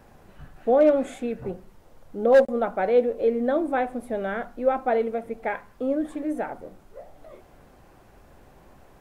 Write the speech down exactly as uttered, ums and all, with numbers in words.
ponha um chip novo no aparelho, ele não vai funcionar e o aparelho vai ficar inutilizável.